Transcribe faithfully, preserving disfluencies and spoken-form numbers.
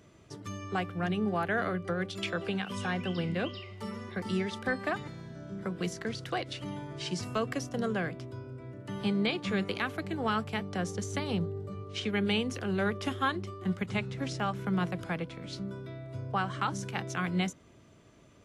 like running water or birds chirping outside the window. Her ears perk up, her whiskers twitch. She's focused and alert. In nature, the African wildcat does the same. She remains alert to hunt and protect herself from other predators. While house cats aren't necessarily